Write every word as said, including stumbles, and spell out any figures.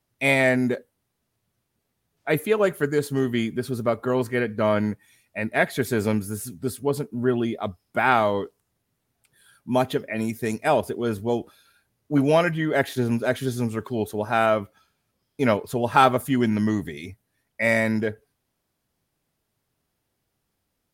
And I feel like for this movie, this was about Girls Get It Done and exorcisms. This this wasn't really about much of anything else. It was, well, we want to do exorcisms. Exorcisms are cool, so we'll have, you know, so we'll have a few in the movie. And